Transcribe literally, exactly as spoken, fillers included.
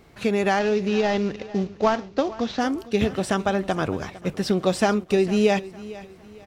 generar hoy día en un cuarto COSAM, que es el COSAM para el Tamarugal. Este es un COSAM que hoy día